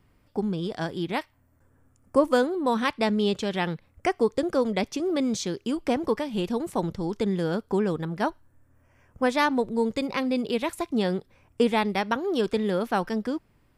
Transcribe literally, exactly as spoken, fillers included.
của Mỹ ở Iraq. Cố vấn Mohad Damir cho rằng các cuộc tấn công đã chứng minh sự yếu kém của các hệ thống phòng thủ tên lửa của Lầu Năm Góc. Ngoài ra, một nguồn tin an ninh Iraq xác nhận Iran đã bắn nhiều tên lửa vào căn cứ